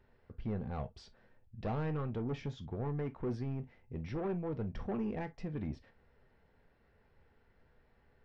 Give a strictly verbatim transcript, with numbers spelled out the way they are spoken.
European Alps. Dine on delicious gourmet cuisine. Enjoy more than twenty activities.